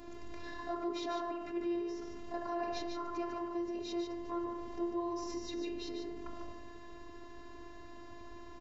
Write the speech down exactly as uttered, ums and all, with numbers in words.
A book shall be produced, a collection of their conversation on the world's situation.